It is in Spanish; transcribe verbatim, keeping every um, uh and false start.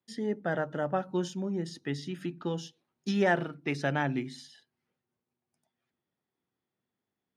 Para trabajos muy específicos y artesanales.